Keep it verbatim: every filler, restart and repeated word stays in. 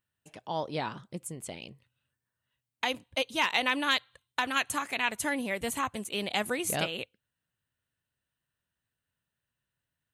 all, yeah, it's insane. I yeah, and I'm not I'm not talking out of turn here. This happens in every state. Yep.